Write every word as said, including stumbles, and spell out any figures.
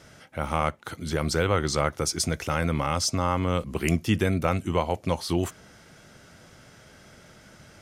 Herr Haag, Sie haben selber gesagt, das ist eine kleine Maßnahme. Bringt die denn dann überhaupt noch so